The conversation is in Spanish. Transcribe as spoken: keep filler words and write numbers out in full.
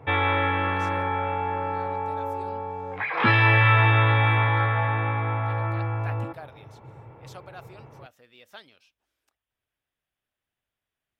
Taquicardias. Esa operación fue hace diez años.